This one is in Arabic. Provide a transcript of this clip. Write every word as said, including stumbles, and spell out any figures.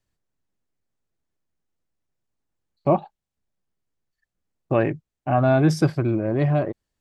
صح؟ طيب أنا لسه في ال- ليها